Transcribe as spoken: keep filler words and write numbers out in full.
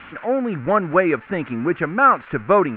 only one way of thinking, which amounts to voting